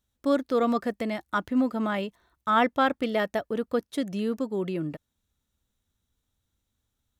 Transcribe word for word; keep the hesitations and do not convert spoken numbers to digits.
പുർതുറമുഖത്തിന് അഭിമുഖമായി ആൾപ്പാർപ്പില്ലാത്ത ഒരു കൊച്ചു ദ്വീപുകൂടിയുണ്ട്.